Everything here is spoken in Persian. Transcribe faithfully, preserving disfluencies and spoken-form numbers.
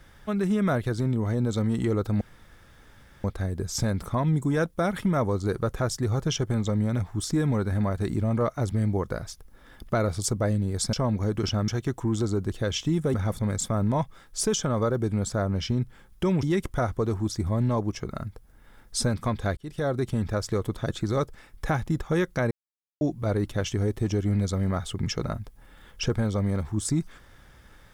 فرماندهی مرکزی نیروهای نظامی ایالات متحده سنتکام میگوید برخی مواضع و تسلیحات شبه نظامیان حوثی مورد حمایت ایران را از بین برده است. بر اساس بیانیه شامگاه دوشنبه که کروز ضد کشتی و هفتم اسفند ماه سه شناور بدون سرنشین دو موشک یک پهپاد حوثی‌ها نابود شدند. سنتکام تاکید کرده که این تسلیحات و تجهیزات تهدیدهای غریبه برای کشتی‌های تجاری و نظامی محسوب می‌شدند. شبه نظامیان حوثی